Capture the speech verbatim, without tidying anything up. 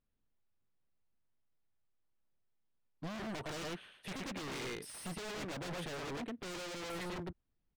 Mm, ok. Fíjate que sí tengo la voz de The Weeknd, pero